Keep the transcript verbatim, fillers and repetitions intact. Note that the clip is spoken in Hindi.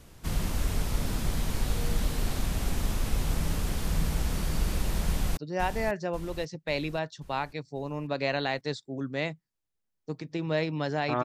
तुझे याद है यार जब हम लोग ऐसे पहली बार छुपा के फोन वोन वगैरह लाए थे स्कूल में, तो कितनी भाई मजा आई हाँ थी